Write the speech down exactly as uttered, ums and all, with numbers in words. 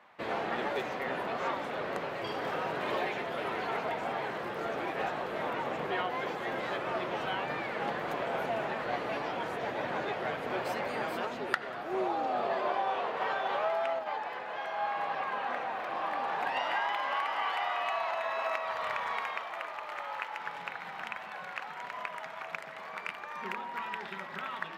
The Rough Riders are proud to